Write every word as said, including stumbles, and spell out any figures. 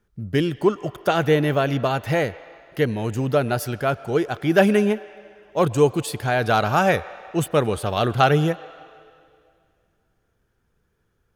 بالکل اکتا دینے والی بات ہے کہ موجودہ نسل کا کوئی عقیدہ ہی نہیں ہے اور جو کچھ سکھایا جا رہا ہے اس پر وہ سوال اٹھا رہی ہے۔